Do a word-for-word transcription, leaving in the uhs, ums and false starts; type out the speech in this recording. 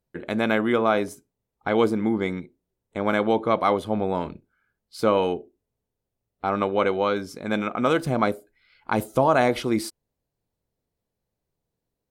And then I realized I wasn't moving. And when I woke up, I was home alone. So I don't know what it was. And then another time I I thought I actually